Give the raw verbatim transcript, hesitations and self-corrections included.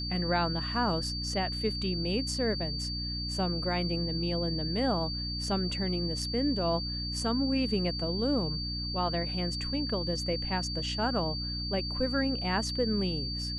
and round the house sat fifty maidservants, some grinding the meal in the mill, some turning the spindle, some weaving at the loom, while their hands twinkled as they passed the shuttle like quivering aspen leaves.